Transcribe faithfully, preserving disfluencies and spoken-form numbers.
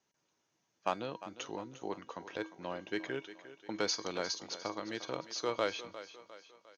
Wanne und Turm wurden komplett neu entwickelt, um bessere Leistungsparameter zu erreichen.